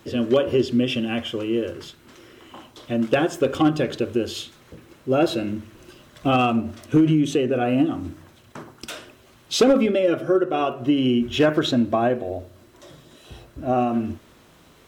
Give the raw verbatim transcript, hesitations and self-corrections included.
and what his mission actually is. And that's the context of this lesson. Um, who do you say that I am? Some of you may have heard about the Jefferson Bible. Um,